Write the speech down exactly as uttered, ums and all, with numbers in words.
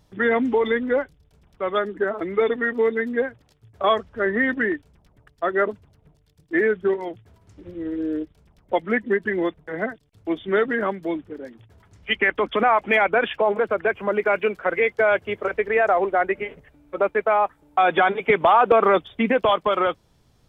भी हम बोलेंगे, सदन के अंदर भी बोलेंगे, और कहीं भी अगर ये जो पब्लिक मीटिंग होते हैं उसमें भी हम बोलते रहेंगे। ठीक है, तो सुना आपने आदर्श कांग्रेस अध्यक्ष मल्लिकार्जुन खड़गे की प्रतिक्रिया, राहुल गांधी की सदस्यता जाने के बाद, और सीधे तौर पर